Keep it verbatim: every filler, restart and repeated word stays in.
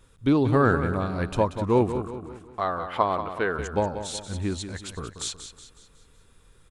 Bill Hearn and I talked it over with our Han Affairs boss and his experts.